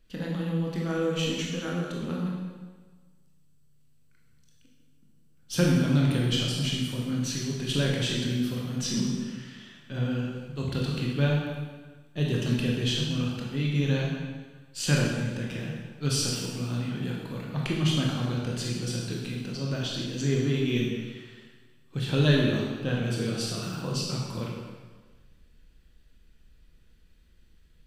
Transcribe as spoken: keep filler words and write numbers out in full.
akinek nagyon motiváló és inspiráló tud lenni. Szerintem nem kevés hasznos információt és lelkesítő információt dobtatok itt be. Egyetlen kérdésem maradt a végére. Szeretnétek-e összefoglalni, hogy akkor, aki most meghallgatta cégvezetőként az adást így az év végén, hogyha leül a tervezőasztalához, akkor